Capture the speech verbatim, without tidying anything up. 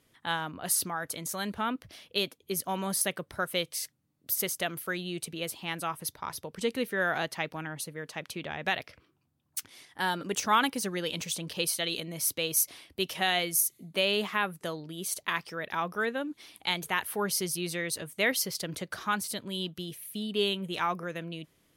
um, a smart insulin pump, it is almost like a perfect system for you to be as hands-off as possible, particularly if you're a type one or a severe type two diabetic. Um, Medtronic is a really interesting case study in this space because they have the least accurate algorithm, and that forces users of their system to constantly be feeding the algorithm new